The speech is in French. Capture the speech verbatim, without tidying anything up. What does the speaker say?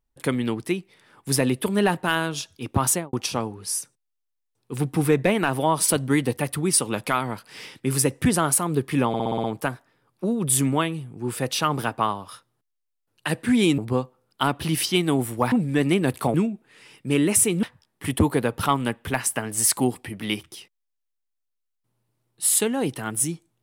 communauté, vous allez tourner la page et passer à autre chose. Vous pouvez bien avoir Sudbury de tatoué sur le cœur, mais vous êtes plus ensemble depuis longtemps, ou du moins, vous faites chambre à part. Appuyez-nous bas, amplifiez nos voix, menez notre contenu, mais laissez-nous plutôt que de prendre notre place dans le discours public. Cela étant dit,